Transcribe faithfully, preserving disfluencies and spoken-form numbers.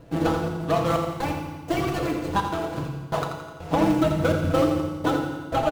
Brother.